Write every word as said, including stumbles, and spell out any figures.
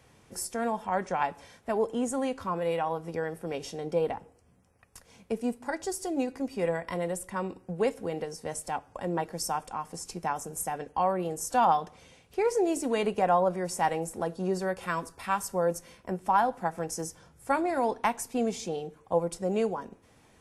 external hard drive that will easily accommodate all of your information and data. If you've purchased a new computer and it has come with Windows Vista and Microsoft Office two thousand seven already installed, here's an easy way to get all of your settings like user accounts, passwords, and file preferences from your old X P machine over to the new one.